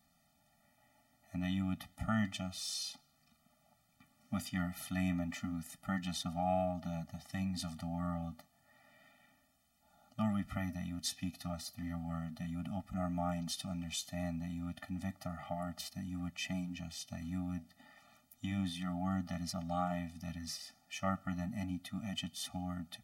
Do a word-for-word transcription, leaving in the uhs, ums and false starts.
and that you would purge us with your flame and truth, purge us of all the, the things of the world. Lord, we pray that you would speak to us through your word, that you would open our minds to understand, that you would convict our hearts, that you would change us, that you would use your word that is alive, that is sharper than any two-edged sword, to